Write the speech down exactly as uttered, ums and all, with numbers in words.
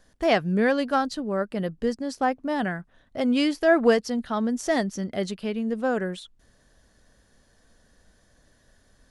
They have merely gone to work in a businesslike manner and used their wits and common sense in educating the voters.